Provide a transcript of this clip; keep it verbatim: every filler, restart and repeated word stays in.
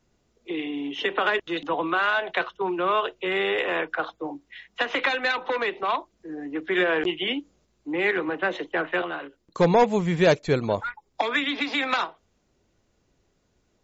Et c'est pareil du Dorman, Khartoum Nord et euh, Khartoum. Ça s'est calmé un peu maintenant, euh, depuis le midi, mais le matin c'était infernal. Comment vous vivez actuellement? On vit difficilement.